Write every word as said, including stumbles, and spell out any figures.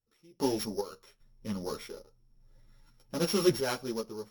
people's work in worship. And this is exactly what the